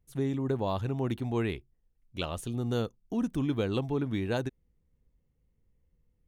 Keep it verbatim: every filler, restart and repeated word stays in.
വേയിലൂടെ വാഹനമോടിക്കുമ്പോഴേ ഗ്ലാസിൽ നിന്ന് ഒരു തുള്ളി വെള്ളം പോലും വീഴാതി